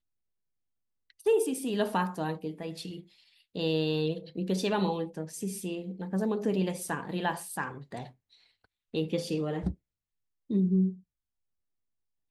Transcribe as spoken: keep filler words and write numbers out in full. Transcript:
Sì, sì, sì, l'ho fatto anche il Tai Chi e mi piaceva molto, sì, sì, una cosa molto rilassa- rilassante e piacevole. Mhm.